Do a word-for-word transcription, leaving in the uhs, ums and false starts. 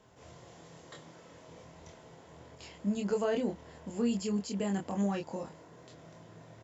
не говорю выйди у тебя на помойку